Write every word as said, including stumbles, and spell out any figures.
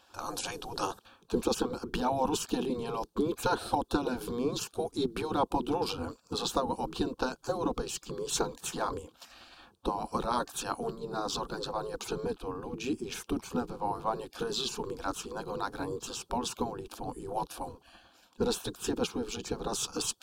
Andrzej Duda. Tymczasem białoruskie linie lotnicze, hotele w Mińsku i biura podróży zostały objęte europejskimi sankcjami. To reakcja Unii na zorganizowanie przemytu ludzi i sztuczne wywoływanie kryzysu migracyjnego na granicy z Polską, Litwą i Łotwą. Restrykcje weszły w życie wraz z